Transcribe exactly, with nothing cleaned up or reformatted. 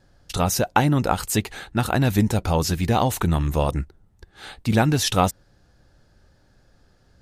Straße einundachtzig nach einer Winterpause wieder aufgenommen worden. Die Landesstraße